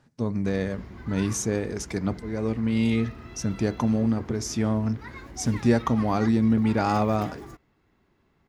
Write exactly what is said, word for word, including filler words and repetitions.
donde me dice es que no podía dormir, sentía como una presión, sentía como alguien me miraba